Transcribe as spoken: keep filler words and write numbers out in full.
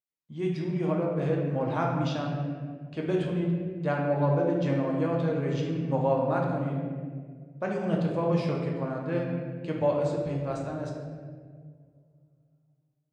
یه جوری حالا بهت ملحق میشن که بتونید در مقابل جنایات رژیم مقاومت کنید، ولی اون اتفاق شوکه کننده که باعث پیوستن